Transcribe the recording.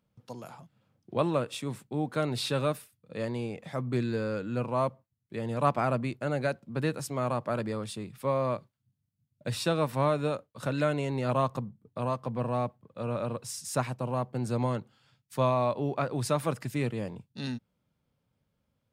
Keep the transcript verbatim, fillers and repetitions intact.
تطلعها؟ والله شوف، هو كان الشغف يعني حبي للراب، يعني راب عربي. أنا قاعد بديت أسمع راب عربي أول شيء، فالشغف هذا خلاني إني أراقب أراقب الراب، ساحة الراب من زمان. ف وسافرت كثير يعني. م.